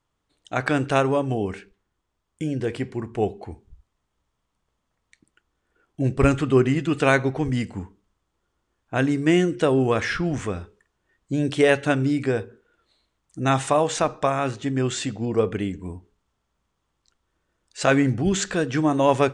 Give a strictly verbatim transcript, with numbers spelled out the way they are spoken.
a cantar o amor, inda que por pouco. Um pranto dorido trago comigo, alimenta-o a chuva, inquieta amiga, na falsa paz de meu seguro abrigo. Saio em busca de uma nova